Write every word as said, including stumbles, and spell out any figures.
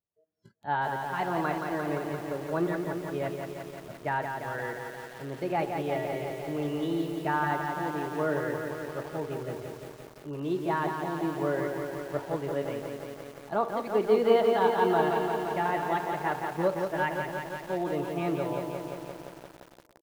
Uh, the title of my sermon is The Wonderful Gift of God's Word. And the big idea is we need God's holy word for holy living. We need God's holy word for holy living. I don't typically do this. I, I'm a guy who likes to have books that I can hold and handle.